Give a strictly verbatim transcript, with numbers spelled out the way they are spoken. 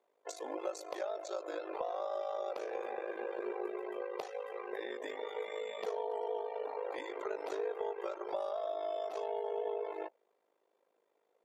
sulla spiaggia del mare, ed io ti prendevo per mano.